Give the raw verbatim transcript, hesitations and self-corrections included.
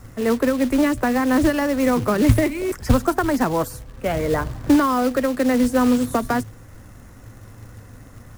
Eu creo que tiña hasta ganas ela de vir ao cole. Se vos costa máis a vos que a ela? No, eu creo que necesitamos os papás.